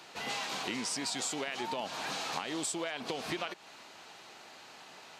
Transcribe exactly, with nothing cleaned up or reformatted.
Insiste Sueliton. Aí o Sueliton finaliza.